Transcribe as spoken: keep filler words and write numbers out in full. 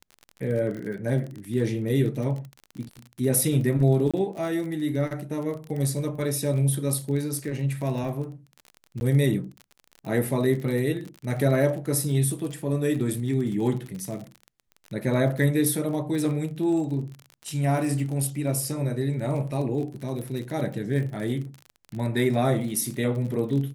é, né, via Gmail e tal. E, e assim, demorou a eu me ligar que estava começando a aparecer anúncio das coisas que a gente falava no e-mail. Aí eu falei para ele, naquela época, assim, isso eu tô te falando aí, dois mil e oito, quem sabe? Naquela época ainda isso era uma coisa muito. Tinha áreas de conspiração, né? Dele, não, tá louco, tal. Eu falei, cara, quer ver? Aí mandei lá e se tem algum produto